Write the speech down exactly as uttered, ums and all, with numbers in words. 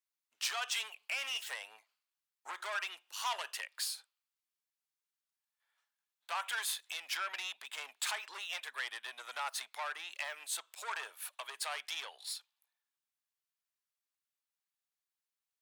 judging anything regarding politics. Doctors in Germany became tightly integrated into the Nazi Party and supportive of its ideals.